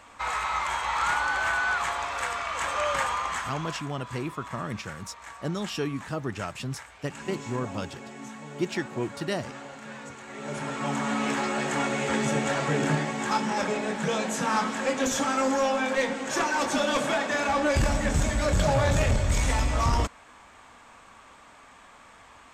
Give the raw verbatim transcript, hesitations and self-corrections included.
how much you want to pay for car insurance, and they'll show you coverage options that fit your budget. Get your quote today. I'm having a good time and just trying to roll in it. Shout out to the fact that I'm the youngest nigga doing it.